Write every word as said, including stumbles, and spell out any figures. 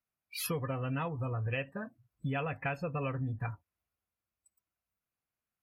Sobre la nau de la dreta hi ha la casa de l'ermità.